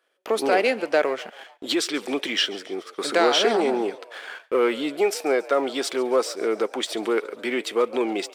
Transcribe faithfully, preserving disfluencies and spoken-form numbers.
Просто нет. Аренда дороже. Если внутри Шенгенского соглашения, да, да. Нет. Единственное, там, если у вас, допустим, вы берете в одном месте